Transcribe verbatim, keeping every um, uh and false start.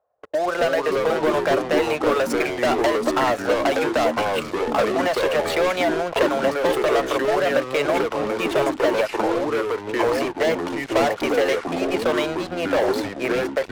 Urlano ed espongono cartelli con la scritta Help Us, aiutateci. Alcune associazioni annunciano un esposto alla procura perché non tutti sono stati accolti. I cosiddetti sbarchi selettivi sono indignitosi, irrispettati.